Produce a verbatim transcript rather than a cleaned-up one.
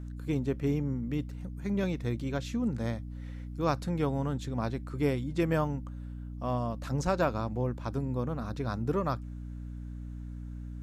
그게 이제 배임 및 횡령이 되기가 쉬운데 이거 같은 경우는 지금 아직 그게 이재명 어, 당사자가 뭘 받은 거는 아직 안 드러났.